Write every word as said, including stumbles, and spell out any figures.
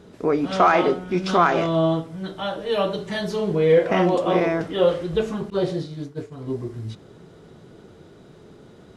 Or you try to, you try uh, it? Uh, you know, it depends on where. Depends uh, where. Uh, you know, the different places use different lubricants.